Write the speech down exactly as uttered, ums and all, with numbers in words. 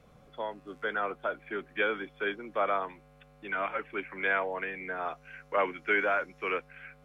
times we've been able to take the field together this season, but um, you know, hopefully from now on in, uh, we're able to do that and sort of